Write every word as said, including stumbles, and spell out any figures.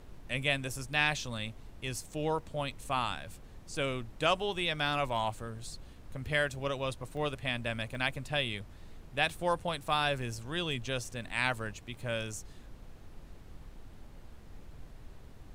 again, this is nationally, is four point five. So double the amount of offers compared to what it was before the pandemic. And I can tell you, that four point five is really just an average, because